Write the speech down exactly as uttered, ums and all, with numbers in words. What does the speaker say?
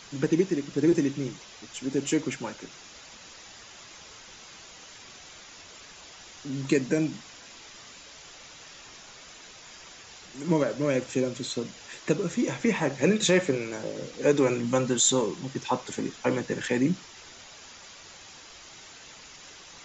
الكومباتيبيلتي الكومباتيبيلتي الاثنين ديستريبيوتد تشيك وشمايكل جدا مرعب مرعب فعلا في الصد. طب في في حاجه، هل انت شايف ان ادوان فاندر سار ممكن يتحط في القائمه التاريخيه دي؟